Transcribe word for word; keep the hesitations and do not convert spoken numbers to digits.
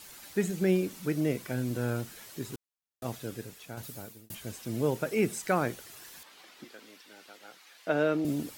This is me with Nick, and uh, this is after a bit of chat about the interesting world that is Skype. You don't need to know about that. Um,